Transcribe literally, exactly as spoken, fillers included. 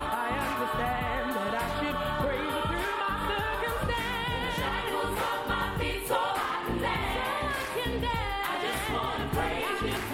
I understand that I should praise her through my circumstance. Shackles off my feet so I can dance. So I can dance. I just wanna praise you.